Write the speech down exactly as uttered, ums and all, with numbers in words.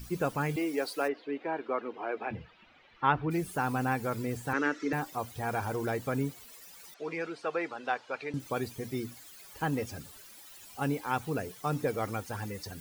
कि तपाईले यसलाई स्वीकार गर्नुभयो भने आफूले सामना गर्ने सानातिना अप्ठ्याराहरूलाई पनि उनीहरू सबैभन्दा कठिन परिस्थिति ठान्नेछन् अनि आफूलाई अन्त्य गर्न चाहनेछन्।